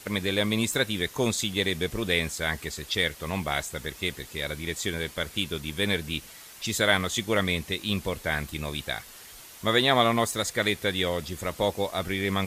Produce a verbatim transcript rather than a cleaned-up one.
delle amministrative consiglierebbe prudenza, anche se certo non basta, perché perché alla direzione del partito di venerdì ci saranno sicuramente importanti novità. Ma veniamo alla nostra scaletta di oggi, fra poco apriremo